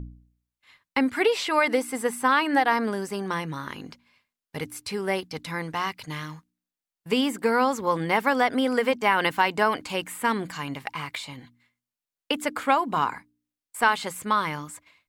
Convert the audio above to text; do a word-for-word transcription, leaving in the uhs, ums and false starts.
I'm pretty sure this is a sign that I'm losing my mind, but it's too late to turn back now. These girls will never let me live it down if I don't take some kind of action. It's a crowbar. Sasha smiles,